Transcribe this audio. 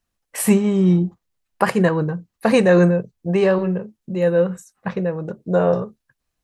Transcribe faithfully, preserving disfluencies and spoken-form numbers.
Sí, página uno, página uno, día uno, día dos, página uno. No.